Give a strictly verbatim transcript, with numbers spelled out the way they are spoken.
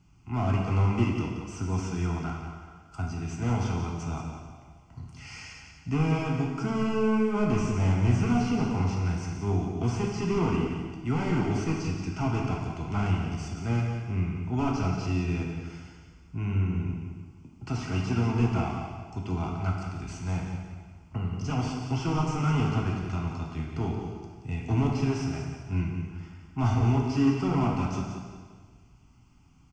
まあ割とのんびりと過ごすような感じですね、お正月は。で、僕はですね、珍しいのかもしれないですけど、おせち料理、いわゆるおせちって食べたことないんですよね。うん、おばあちゃん家で、うん、確か一度も出たことがなくてですね。うん、じゃあ お, お正月何を食べてたのかというと、えー、お餅ですね。うん、まあお餅とまたちょっと